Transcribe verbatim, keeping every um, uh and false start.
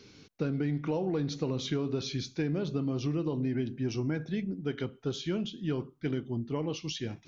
També inclou la instal·lació de sistemes de mesura del nivell piezomètric de captacions i el telecontrol associat.